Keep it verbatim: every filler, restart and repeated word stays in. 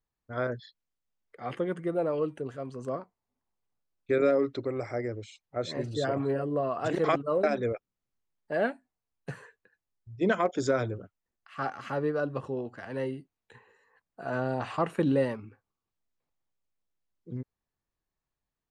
عاش. اعتقد كده انا قلت الخمسة صح. كده قلت كل حاجة يا باشا، عاش ليك ماشي يا عم، بصراحة. يلا اديني اخر حرف راوند. سهل بقى. ها. اديني حرف سهل بقى. ح- حبيب قلب اخوك عيني. آه حرف اللام.